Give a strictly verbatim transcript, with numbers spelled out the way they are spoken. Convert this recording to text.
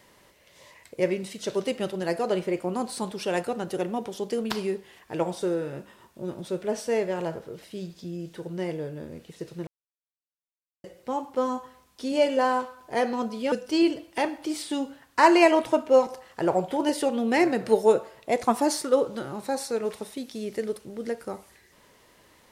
Il y avait une fiche à côté, puis on tournait la corde, il fallait qu'on entre sans toucher à la corde naturellement pour sauter au milieu. Alors on se, on, on se plaçait vers la fille qui tournait, le, le, qui faisait tourner la corde. Pampan, qui est là? Un mendiant, peut-il un petit sou? Allez à l'autre porte. Alors on tournait sur nous-mêmes pour être en face, en face l'autre fille qui était de l'autre bout de la corde.